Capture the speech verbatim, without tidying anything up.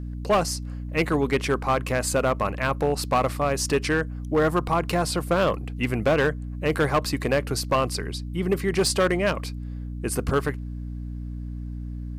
Plus, Anchor will get your podcast set up on Apple, Spotify, Stitcher, wherever podcasts are found. Even better, Anchor helps you connect with sponsors, even if you're just starting out. It's the perfect